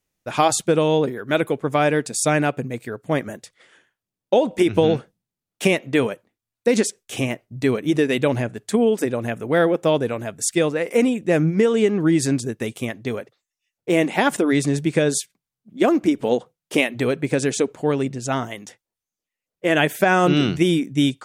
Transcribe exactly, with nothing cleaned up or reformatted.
the hospital or your medical provider to sign up and make your appointment. Old people mm-hmm. can't do it. They just can't do it. Either they don't have the tools, they don't have the wherewithal, they don't have the skills, any the million reasons that they can't do it. And half the reason is because young people can't do it because they're so poorly designed. And I found mm. the the